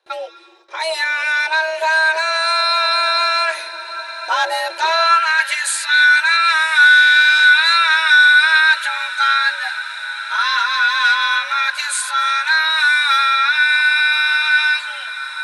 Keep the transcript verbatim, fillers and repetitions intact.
حي على الفلاح قد قامت الصلاة قد قامت الصلاة